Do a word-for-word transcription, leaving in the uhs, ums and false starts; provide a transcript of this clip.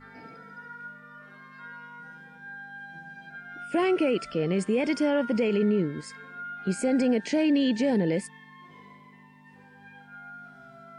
Frank Aitken is the editor of the Daily News. He's sending a trainee journalist